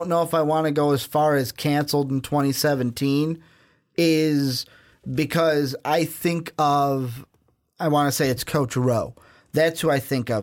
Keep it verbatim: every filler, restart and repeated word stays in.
don't know if I want to go as far as canceled in twenty seventeen is because I think of, I want to say it's Coach Rowe. That's who I think of.